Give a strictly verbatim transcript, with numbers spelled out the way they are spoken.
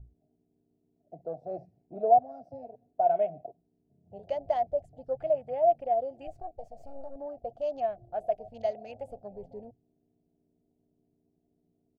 Entonces, y lo vamos a hacer para México. El cantante explicó que la idea de crear el disco empezó siendo muy pequeña, hasta que finalmente se convirtió en un